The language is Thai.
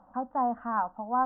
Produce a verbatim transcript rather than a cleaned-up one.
เข้าใจค่ะเพราะว่า